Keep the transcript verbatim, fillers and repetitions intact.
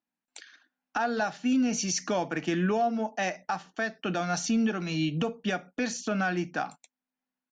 Alla fine si scopre che l'uomo è affetto da una sindrome di doppia personalità.